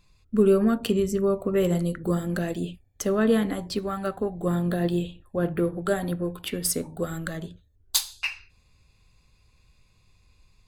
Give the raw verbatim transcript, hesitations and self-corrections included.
Buli omu akkirizibwa okubeera n'eggwanga lye. Tewali anaggyibwangako ggwanga lye wadde okugaanibwa okukyusa eggwanga lye.